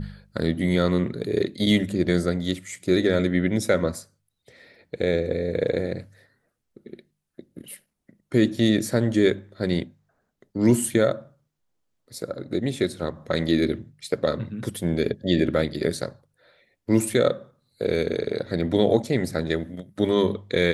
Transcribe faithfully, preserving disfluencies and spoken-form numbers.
Hani dünyanın e, iyi ülkeleri, en azından gelişmiş ülkeleri genelde birbirini sevmez. E, peki sence hani Rusya mesela demiş ya Trump, ben gelirim işte, Hı ben hı. Putin de gelir ben gelirsem. Rusya e, hani buna okey mi sence? Bu- Bunu e,